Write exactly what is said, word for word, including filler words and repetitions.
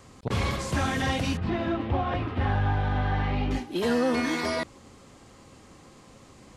Star ninety-two point nine.